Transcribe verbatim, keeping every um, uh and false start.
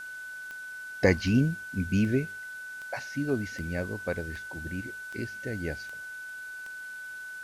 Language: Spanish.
Tallinn Vive ha sido diseñado para descubrir este hallazgo.